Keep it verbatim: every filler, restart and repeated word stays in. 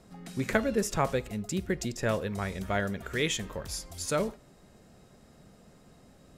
We cover this topic in deeper detail in my environment creation course, so